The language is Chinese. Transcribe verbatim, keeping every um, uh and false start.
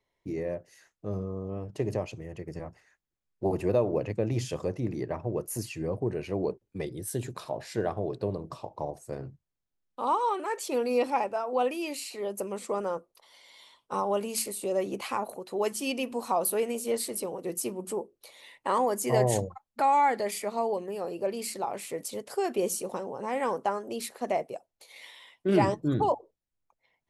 也，呃，这个叫什么呀？这个叫，我觉得我这个历史和地理，然后我自学，或者是我每一次去考试，然后我都能考高分。哦，那挺厉害的。我历史怎么说呢？啊，我历史学的一塌糊涂，我记忆力不好，所以那些事情我就记不住。然后我记得初哦高二的时候，我们有一个历史老师，其实特别喜欢我，他让我当历史课代表。然嗯嗯后